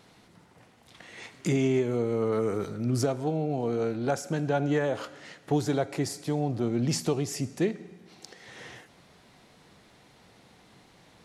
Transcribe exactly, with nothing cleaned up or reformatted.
Et euh, nous avons, euh, la semaine dernière, posé la question de l'historicité.